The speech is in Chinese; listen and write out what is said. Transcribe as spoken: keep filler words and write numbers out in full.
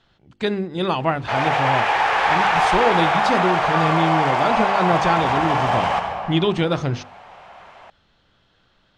跟您老伴儿谈的时候，所有的一切都是甜甜蜜蜜的，完全按照家里的路子走，你都觉得很舒服。